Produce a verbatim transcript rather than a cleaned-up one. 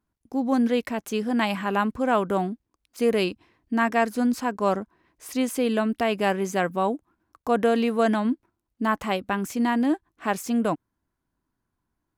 गुबुन रैखाथि होनाय हालामफोराव दं, जेरै नागार्जुन सागर श्रीशैलम टाइगार रिजार्वआव कदलिवनम, नाथाय बांसिनानो हारसिं दं।